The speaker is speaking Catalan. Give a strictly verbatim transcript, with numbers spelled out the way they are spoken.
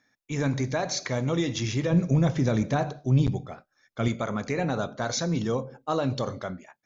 Identitats que no li exigiren una fidelitat unívoca, que li permeteren adaptar-se millor a l'entorn canviant.